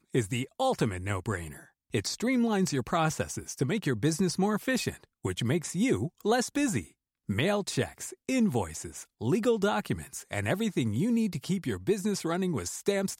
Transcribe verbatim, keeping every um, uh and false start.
is the ultimate no-brainer. It streamlines your processes to make your business more efficient, which makes you less busy. Mail checks, invoices, legal documents, and everything you need to keep your business running with Stamps